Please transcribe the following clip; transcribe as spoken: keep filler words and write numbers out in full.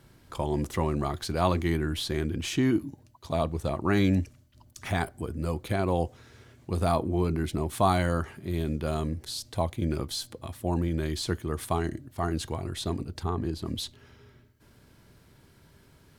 Call them throwing rocks at alligators, sand and shoe, cloud without rain, hat with no kettle, without wood there's no fire, and um, talking of uh, forming a circular fire, firing squad are some of the Thomisms.